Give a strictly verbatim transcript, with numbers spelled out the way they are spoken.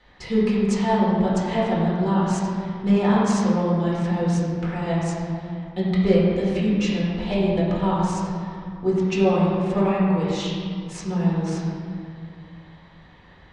Who can tell but heaven at last may answer all my thousand prayers, and bid the future pay the past with joy for anguish smiles.